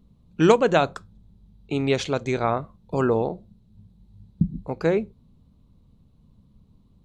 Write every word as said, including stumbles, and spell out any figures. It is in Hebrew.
לא בדק אם יש לה דירה או לא, אוקיי?